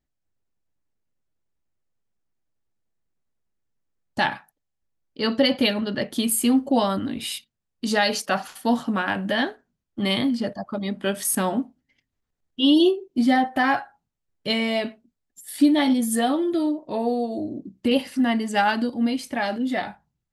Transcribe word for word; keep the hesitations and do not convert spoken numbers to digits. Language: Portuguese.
Tá. Eu pretendo daqui cinco anos já estar formada, né, já estar com a minha profissão e já estar, eh, finalizando ou ter finalizado o mestrado já.